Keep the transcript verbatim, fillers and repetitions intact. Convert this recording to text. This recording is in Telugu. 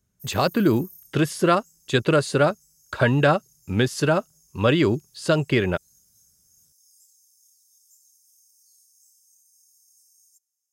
ఝాతులు త్రిశ్ర, చతురశ్ర, ఖండ, మిశ్ర మరియు సంకీర్ణ.